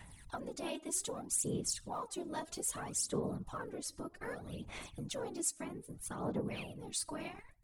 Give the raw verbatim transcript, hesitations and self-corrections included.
On the day the storm ceased, Walter left his high stool and ponderous book early and joined his friends in solid array in their square.